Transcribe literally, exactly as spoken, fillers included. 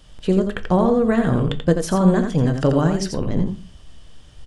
She looked all around, but saw nothing of the wise woman.